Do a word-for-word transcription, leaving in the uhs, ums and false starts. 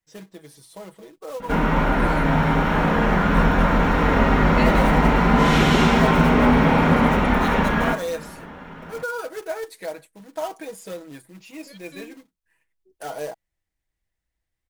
sempre teve esse sonho? Eu falei, não, não parece. Mas não, é verdade, cara. Tipo, eu não tava pensando nisso. Não tinha esse desejo.